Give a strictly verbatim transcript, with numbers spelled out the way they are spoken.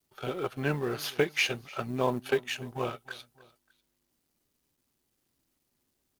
of numerous fiction and non-fiction works.